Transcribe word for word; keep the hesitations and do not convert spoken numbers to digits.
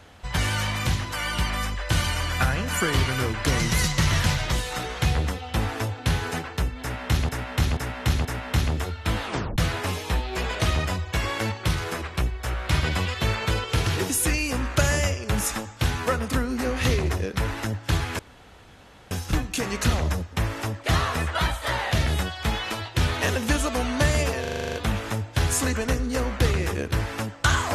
I ain't afraid of no ghosts. If you're seeing things running through your head, who can you call? Ghostbusters! An invisible man sleeping in your bed.